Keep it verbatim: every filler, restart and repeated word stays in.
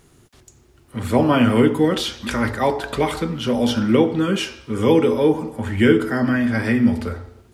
Van mijn hooikoorts krijg ik altijd klachten zoals een loopneus, rode ogen of jeuk aan mijn gehemelte.